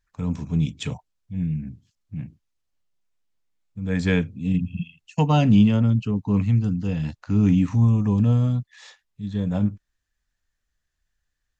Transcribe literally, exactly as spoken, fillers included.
그런 부분이 있죠. 음, 음. 근데 이제 이 초반 이 년은 조금 힘든데 그 이후로는 이제 남